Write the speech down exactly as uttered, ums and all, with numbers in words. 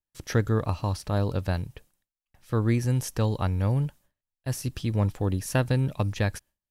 trigger a hostile event. For reasons still unknown, S C P one forty-seven objects